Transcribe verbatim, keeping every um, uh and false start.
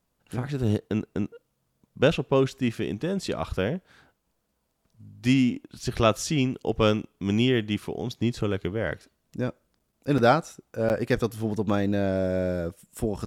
Vaak zit er een, een best wel positieve intentie achter, die zich laat zien op een manier die voor ons niet zo lekker werkt. Ja, inderdaad. Uh, ik heb dat bijvoorbeeld op mijn uh, vorige